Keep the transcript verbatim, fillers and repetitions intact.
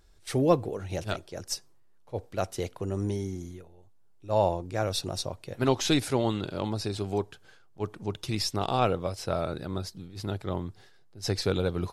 frågor helt ja. enkelt. Kopplat till ekonomi och lagar och sådana saker. Men också ifrån, om man säger så, vårt, vårt, vårt kristna arv. Att så här, ja, vi snackar om den sexuella revolutionen